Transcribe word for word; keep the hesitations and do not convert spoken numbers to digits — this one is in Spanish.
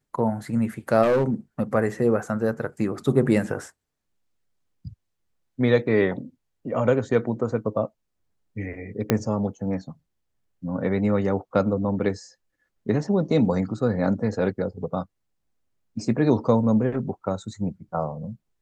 con significado me parece bastante atractivos. ¿Tú qué piensas? Mira que ahora que estoy a punto de ser papá, eh, he pensado mucho en eso, ¿no? He venido ya buscando nombres desde hace buen tiempo, incluso desde antes de saber que iba a ser papá. Y siempre que buscaba un nombre, buscaba su significado, ¿no?